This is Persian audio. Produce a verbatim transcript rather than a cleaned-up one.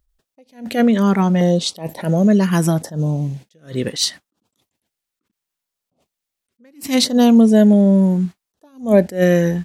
و کم کم این آرامش در تمام لحظاتمون جاری بشه. مدیتیشن امروزمون در مورد